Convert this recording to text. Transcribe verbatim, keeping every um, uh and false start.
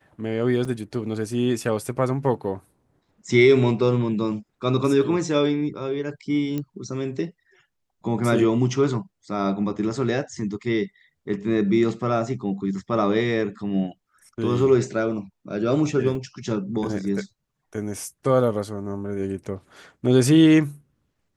Me veo videos de YouTube, no sé si, si a vos te pasa un poco. Sí, un montón, un montón. Cuando, cuando yo Sí. comencé a vivir, a vivir aquí, justamente, como que me Sí, ayudó mucho eso, o sea, a combatir la soledad. Siento que el tener videos para así, como cositas para ver, como todo eso lo sí, distrae a uno. Ayuda mucho, ayuda sí. mucho escuchar voces Tene- y te- eso. Tenés toda la razón, hombre, Dieguito. No sé si,